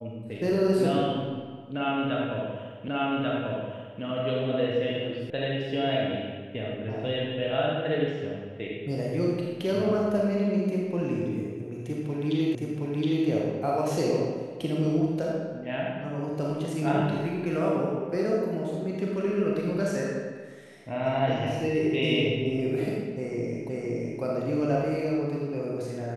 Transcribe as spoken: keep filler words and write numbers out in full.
Sí. Pero de siempre. No, no, a mí tampoco. No, a mí tampoco. No, yo como te decía, yo puse televisión aquí. Siempre. Soy el pegado de televisión. Sí. Mira, yo qué, qué hago más también en mis tiempos libres. En mis tiempos libres, tiempos libres, ¿qué hago? Hago aseo, que no me gusta, ¿Ya? no me gusta mucho así como Ah, que rico que lo hago, pero como son mis tiempos libres lo tengo que hacer. ah, ya. Entonces, Sí. eh, eh, eh, cuando llego a la pega, pues tengo que cocinar